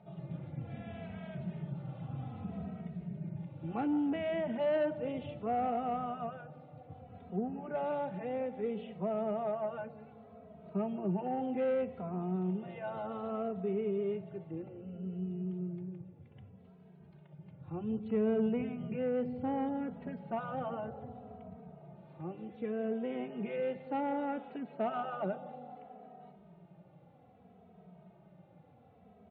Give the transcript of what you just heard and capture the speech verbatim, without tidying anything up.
मन में है विश्वास, पूरा है विश्वास, हम होंगे कामयाब एक दिन। हम चलेंगे साथ साथ, हम चलेंगे साथ साथ,